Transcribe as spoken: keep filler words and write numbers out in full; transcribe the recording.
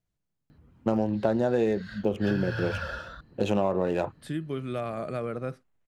Una montaña de dos mil metros. Es una barbaridad. Sí, pues la, la verdad.